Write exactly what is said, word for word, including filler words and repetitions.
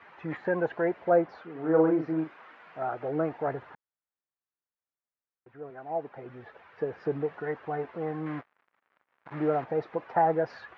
to send us great plates, real easy. Uh, the link right at the really on all the pages says submit great plate in. You can do it on Facebook, tag us.